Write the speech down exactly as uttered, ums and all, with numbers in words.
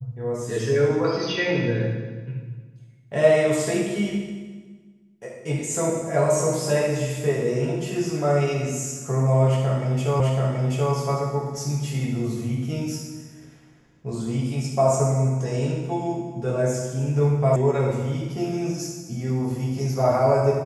Eu Esse assisti. eu assisti ainda. É, eu sei que eles são, elas são séries diferentes, mas cronologicamente elas fazem um pouco de sentido. Os Vikings, os Vikings passam num tempo, The Last Kingdom passa agora Vikings e o Vikings Valhalla